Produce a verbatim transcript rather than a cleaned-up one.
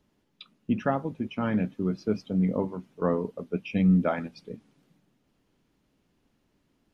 He traveled to China to assist in the overthrow of the Qing dynasty.